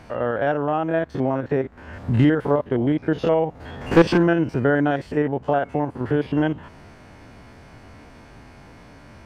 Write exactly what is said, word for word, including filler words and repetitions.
or Adirondacks who want to take gear for up to a week or so. Fishermen, it's a very nice stable platform for fishermen.